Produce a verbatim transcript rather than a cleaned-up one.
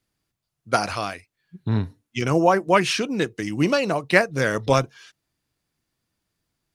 that high. Mm. You know, why, why shouldn't it be? We may not get there, but